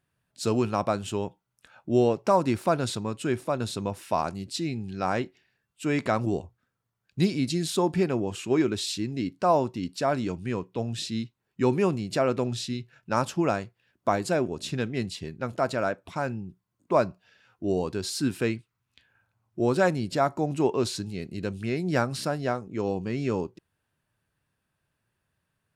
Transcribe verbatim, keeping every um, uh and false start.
责问拉班说，我到底犯了什么罪，犯了什么法，你竟来追赶我？你已经收骗了我所有的行李，到底家里有没有东西？有没有你家的东西？拿出来摆在我亲人面前，让大家来判断我的是非。我在你家工作二十年，你的绵羊山羊有没有